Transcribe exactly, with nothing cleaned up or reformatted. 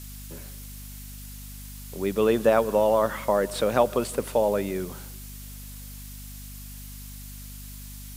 We believe that with all our hearts, so help us to follow you.